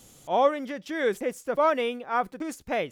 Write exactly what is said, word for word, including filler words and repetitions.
Orange juice tastes funny after toothpaste.